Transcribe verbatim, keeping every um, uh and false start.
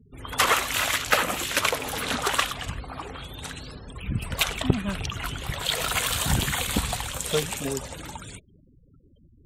Thôi, mùi.